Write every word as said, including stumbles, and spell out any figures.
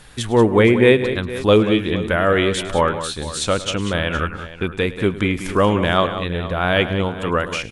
These were weighted and floated in various parts in such a manner that they could be thrown out in a diagonal direction.